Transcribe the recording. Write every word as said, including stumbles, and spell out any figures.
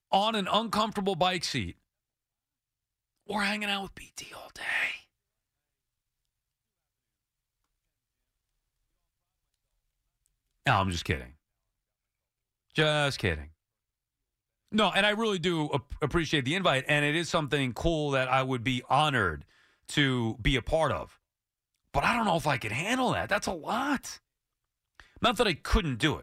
on an uncomfortable bike seat or hanging out with B T all day. No, I'm just kidding. Just kidding. No, and I really do ap- appreciate the invite, and it is something cool that I would be honored to be a part of. But I don't know if I could handle that. That's a lot. Not that I couldn't do it.